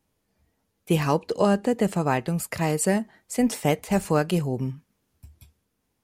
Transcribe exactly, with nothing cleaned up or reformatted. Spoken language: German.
Die Hauptorte der Verwaltungskreise sind fett hervorgehoben.